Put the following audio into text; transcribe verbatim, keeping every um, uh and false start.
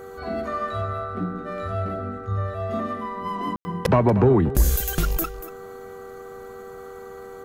Baba Bowie.